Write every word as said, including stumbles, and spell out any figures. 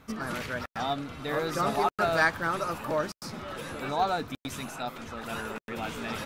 right now. Um, there's oh, a lot of background, of course. There's a lot of desync stuff until I realized that